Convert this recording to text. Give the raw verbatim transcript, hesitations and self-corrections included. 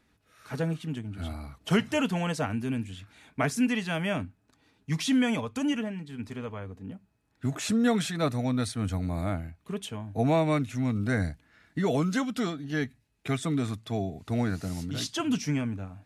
가장 핵심적인 조직. 야, 절대로 동원해서 안 드는 조직. 말씀드리자면 육십 명이 어떤 일을 했는지 좀 들여다봐야 하거든요. 육십 명씩이나 동원됐으면 정말. 그렇죠. 어마어마한 규모인데 이게 언제부터 이게 결성돼서 또 동원이 됐다는 겁니다. 이 시점도 중요합니다.